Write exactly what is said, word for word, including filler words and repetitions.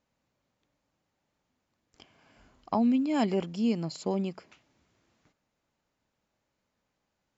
а у меня аллергия на sonic